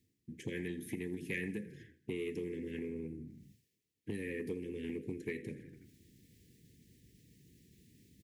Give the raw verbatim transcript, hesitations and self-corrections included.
cioè nel fine weekend, e do una mano, eh, do una mano concreta.